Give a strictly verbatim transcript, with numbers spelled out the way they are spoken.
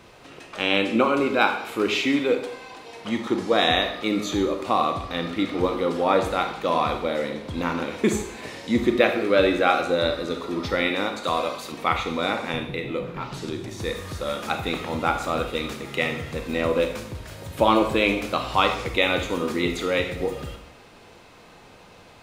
And not only that, for a shoe that you could wear into a pub and people won't go, why is that guy wearing Nanos? You could definitely wear these out as a, as a cool trainer, start up some fashion wear, and it looked absolutely sick. So I think on that side of things, again, they've nailed it. Final thing, the height. Again, I just want to reiterate what